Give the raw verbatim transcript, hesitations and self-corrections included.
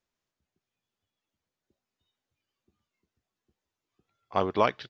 I would like to